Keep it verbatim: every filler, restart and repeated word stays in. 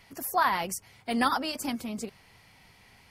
the flags and not be attempting to